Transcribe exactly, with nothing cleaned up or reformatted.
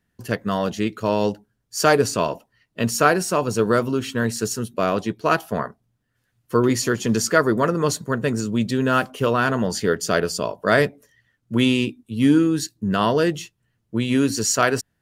technology called CytoSolve. And CytoSolve is a revolutionary systems biology platform for research and discovery. One of the most important things is we do not kill animals here at CytoSolve, right? We use knowledge. We use the CytoSolve